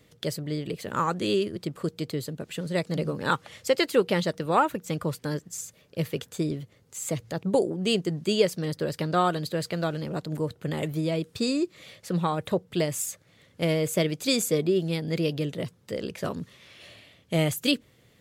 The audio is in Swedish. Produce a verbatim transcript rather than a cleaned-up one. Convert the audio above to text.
så blir det liksom, ja det är typ sjuttio tusen per person, så räknar det igång. Ja. Så att jag tror kanske att det var faktiskt en kostnadseffektiv sätt att bo. Det är inte det som är den stora skandalen. Den stora skandalen är väl att de gått på den här V I P som har topless eh, servitriser. Det är ingen regelrätt liksom, eh, stripp.